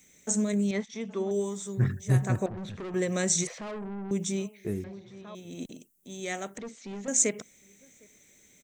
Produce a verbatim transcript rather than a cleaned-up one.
as manias de idoso, já tá com alguns problemas de saúde Sei. e e ela precisa ser